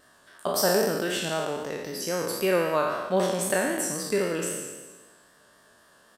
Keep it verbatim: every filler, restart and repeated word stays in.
абсолютно точно работает. То есть я вот с первого, может не страницы, но с первого листа